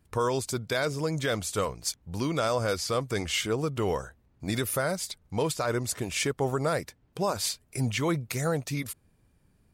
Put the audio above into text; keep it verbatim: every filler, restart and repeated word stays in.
Pearls to dazzling gemstones, Blue Nile has something she'll adore. Need it fast? Most items can ship overnight. Plus, enjoy guaranteed